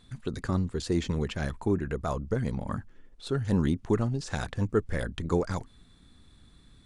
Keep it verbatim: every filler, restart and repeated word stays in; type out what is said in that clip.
After the conversation which I have quoted about Barrymore, Sir Henry put on his hat and prepared to go out.